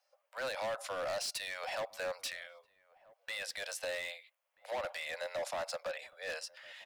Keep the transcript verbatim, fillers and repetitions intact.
really hard for us to help them to be as good as they want to be, and then they'll find somebody who is.